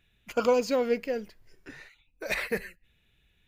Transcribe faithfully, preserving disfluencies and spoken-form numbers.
Ta relation avec elle. tu-